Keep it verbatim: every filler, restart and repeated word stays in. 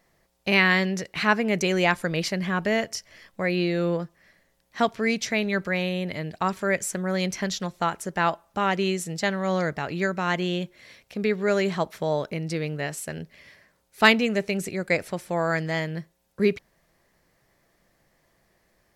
And having a daily affirmation habit where you help retrain your brain and offer it some really intentional thoughts about bodies in general or about your body can be really helpful in doing this and finding the things that you're grateful for and then repeat.